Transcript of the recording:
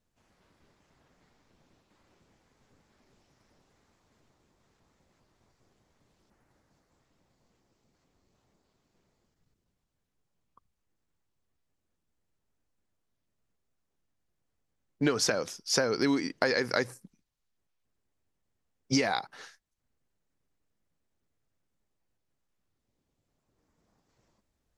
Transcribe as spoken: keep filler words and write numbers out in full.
No, south. South. It I, I, I, yeah.